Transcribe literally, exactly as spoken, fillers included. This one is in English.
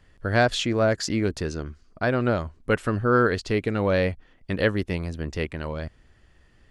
Perhaps she lacks egotism. I don't know, but from her is taken away, and everything has been taken away.